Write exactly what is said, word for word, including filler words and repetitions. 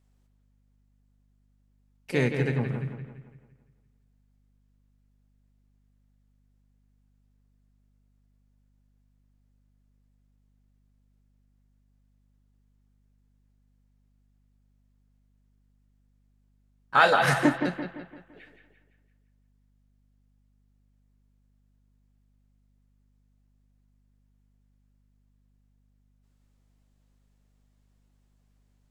¿Qué, qué te compró? ¡Hala!